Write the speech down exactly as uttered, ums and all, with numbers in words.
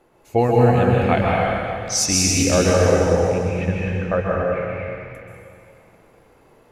Former Empire. See the article Ancient Carthage.